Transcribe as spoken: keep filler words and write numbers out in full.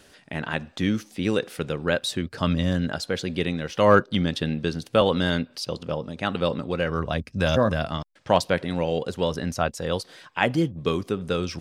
And I do feel it for the reps who come in, especially getting their start. You mentioned business development, sales development, account development, whatever, like the, sure. the um, prospecting role as well as inside sales. I did both of those